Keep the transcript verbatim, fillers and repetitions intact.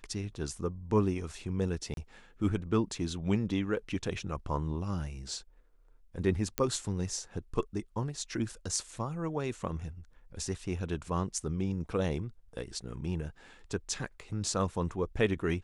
acted as the bully of humility who had built his windy reputation upon lies, and in his boastfulness had put the honest truth as far away from him as if he had advanced the mean claim, there is no meaner, to tack himself onto a pedigree